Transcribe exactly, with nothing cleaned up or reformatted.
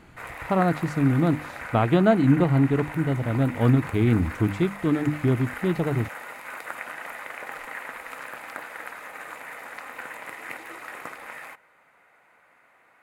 하나같이 설명은 막연한 인과관계로 판단을 하면 어느 개인, 조직 또는 기업이 피해자가 될 수 있습니다.